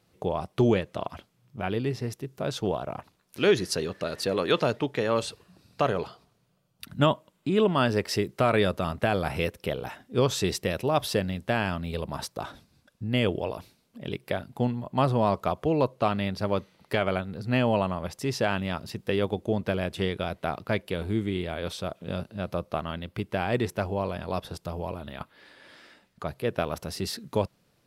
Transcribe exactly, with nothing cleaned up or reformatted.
tuetaan välillisesti tai suoraan. Löysit sä jotain, että siellä on jotain tukea olisi tarjolla? No ilmaiseksi tarjotaan tällä hetkellä, jos siis teet lapsen, niin tämä on ilmasta, neuvola. Eli kun masu alkaa pullottaa, niin sä voit kävellä neuvolan ovesta sisään ja sitten joku kuuntelee tsiikaa, että kaikki on hyviä ja, jossa, ja, ja tota noin, niin pitää edistä huolen ja lapsesta huolen ja kaikkea tällaista. Siis kohta